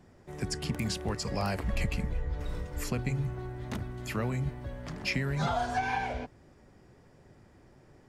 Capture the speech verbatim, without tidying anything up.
that's keeping sports alive and kicking. Flipping, throwing, cheering.